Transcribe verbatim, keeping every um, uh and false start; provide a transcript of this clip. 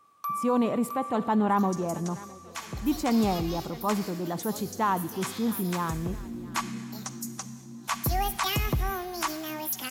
rispetto al panorama odierno. Dice Agnelli a proposito della sua città di questi ultimi anni: